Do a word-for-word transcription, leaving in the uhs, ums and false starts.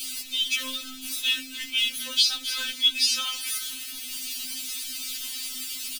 For some time in the south.